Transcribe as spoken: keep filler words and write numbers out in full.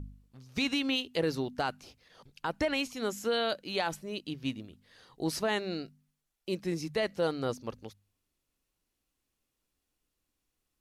видими резултати. А те наистина са ясни и видими. Освен интензитета на смъртността,